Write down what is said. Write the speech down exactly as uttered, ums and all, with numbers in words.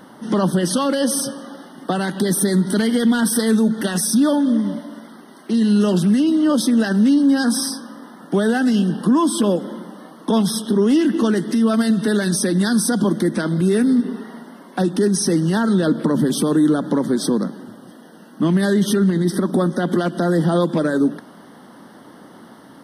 profesores para que se entregue más educación y los niños y las niñas puedan incluso construir colectivamente la enseñanza, porque también hay que enseñarle al profesor y la profesora. No me ha dicho el ministro cuánta plata ha dejado para educar.